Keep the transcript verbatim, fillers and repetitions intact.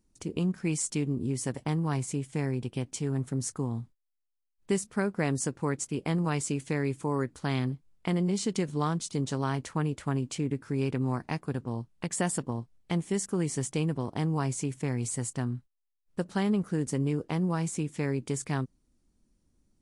to increase student use of N Y C Ferry to get to and from school. This program supports the N Y C Ferry Forward Plan, an initiative launched in July twenty twenty-two to create a more equitable, accessible, and fiscally sustainable N Y C Ferry system. The plan includes a new N Y C Ferry discount